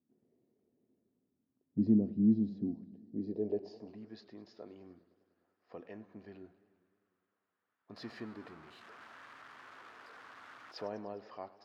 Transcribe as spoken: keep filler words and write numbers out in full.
wie sie nach Jesus sucht, wie sie den letzten Liebesdienst an ihm vollenden will, und sie findet ihn nicht. Zweimal fragt